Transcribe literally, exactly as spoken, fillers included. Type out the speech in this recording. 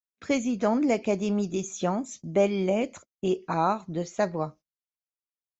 Président de l'Académie des sciences, belles-lettres et arts de Savoie.